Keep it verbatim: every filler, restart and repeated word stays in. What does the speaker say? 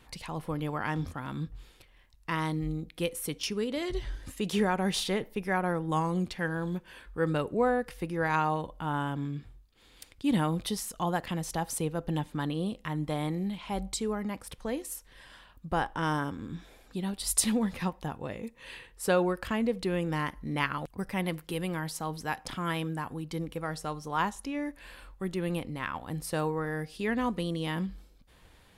to California, where I'm from, and get situated, figure out our shit, figure out our long-term remote work, figure out, um, you know, just all that kind of stuff, save up enough money, and then head to our next place. But, um, you know, it just didn't work out that way. So we're kind of doing that now. We're kind of giving ourselves that time that we didn't give ourselves last year. We're doing it now. And so we're here in Albania.